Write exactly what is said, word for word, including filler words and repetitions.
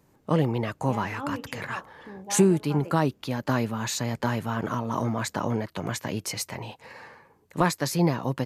Olin minä kova ja katkera. Syytin kaikkia taivaassa ja taivaan alla omasta onnettomasta itsestäni. Vasta sinä opet